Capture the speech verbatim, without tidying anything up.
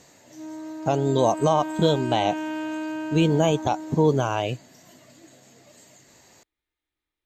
ตำรวจนอกเครื่องแบบวิ่งไล่จับผู้ร้าย